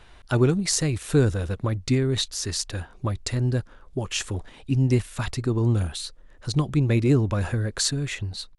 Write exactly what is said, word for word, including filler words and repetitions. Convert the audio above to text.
I will only say further that my dearest sister, my tender, watchful, indefatigable nurse, has not been made ill by her exertions.